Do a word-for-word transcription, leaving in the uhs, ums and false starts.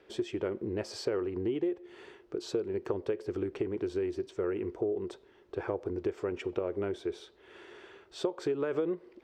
You don't necessarily need it, but certainly in the context of leukemic disease, it's very important to help in the differential diagnosis. S O X eleven